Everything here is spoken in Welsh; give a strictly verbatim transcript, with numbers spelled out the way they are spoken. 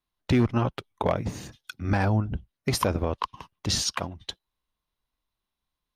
Diwrnod gwaith mewn Eisteddfod disgownt.